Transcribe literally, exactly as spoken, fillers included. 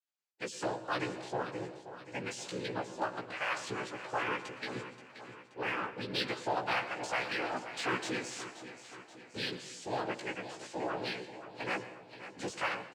is so unimportant in the scheme of what the pastor is required to be, where we need to fall back on this idea of churches being formative and forming, and then just kind of